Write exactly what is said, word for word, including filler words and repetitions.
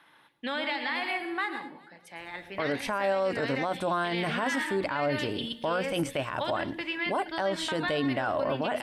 or their child or their loved one has a food allergy or thinks they have one, what else should they know, or what